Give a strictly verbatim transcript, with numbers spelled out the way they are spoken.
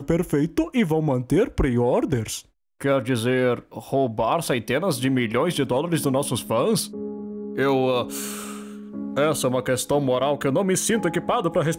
perfeito e vão manter pre-orders. Quer dizer, roubar centenas de milhões de dólares dos nossos fãs? Eu... Uh... Essa é uma questão moral que eu não me sinto equipado para responder.